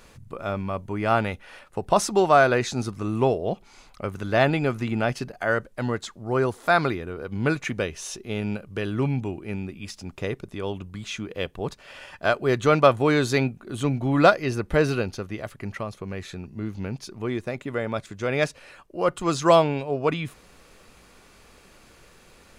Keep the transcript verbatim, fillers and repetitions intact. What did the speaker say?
Mabuyane for possible violations of the law over the landing of the United Arab Emirates royal family at a, a military base in Belumbu in the Eastern Cape at the old Bishu airport. Uh, we are joined by Vuyo Zungula, is the president of the African Transformation Movement. Vuyo, thank you very much for joining us. What was wrong, or what do you